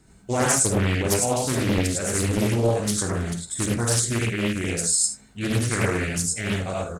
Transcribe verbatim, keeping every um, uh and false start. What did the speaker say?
Blasphemy was also used as a legal instrument to persecute atheists, Unitarians, and others.